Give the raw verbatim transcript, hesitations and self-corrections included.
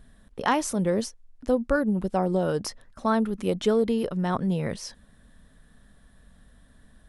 The Icelanders, though burdened with our loads, climbed with the agility of mountaineers.